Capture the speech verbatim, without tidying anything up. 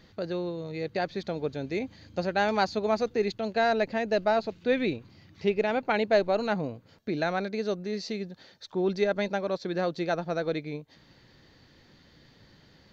जो ये tap system करछंती तो सेटा आम मासक मास तीस टंका लेखाएं देबा सत्वे भी ठीक रे आम पानी पाई पारू ना पिला माने टिके जल्दी स्कूल जावाई असुविधा होची गाधा फादा करिकी